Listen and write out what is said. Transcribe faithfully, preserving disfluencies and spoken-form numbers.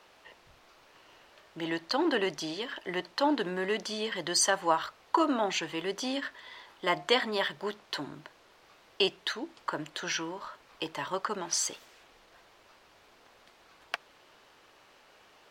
Mais le temps de le dire, le temps de me le dire et de savoir comment je vais le dire, la dernière goutte tombe. Et tout, comme toujours, est à recommencer.